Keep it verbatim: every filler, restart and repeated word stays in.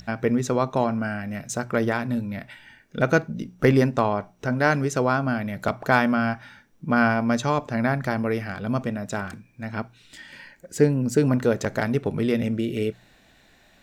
เป็นวิศวกรมาเนี่ยสักระยะหนึ่งเนี่ยแล้วก็ไปเรียนต่อทางด้านวิศวะมาเนี่ยกลับกลายมามามาชอบทางด้านการบริหารแล้วมาเป็นอาจารย์นะครับซึ่งซึ่งมันเกิดจากการที่ผมไปเรียน เอ็ม บี เอ